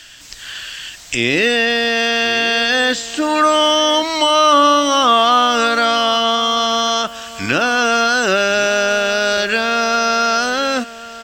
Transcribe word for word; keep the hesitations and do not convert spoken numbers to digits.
ए सुनो मारा न